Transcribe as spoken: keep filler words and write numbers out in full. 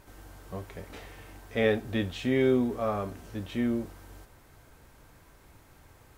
Okay. And did you um, did you